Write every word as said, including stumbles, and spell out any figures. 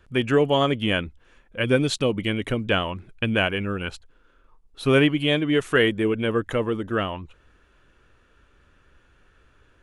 They drove on again, and then the snow began to come down, and that in earnest, so that he began to be afraid they would never cover the ground.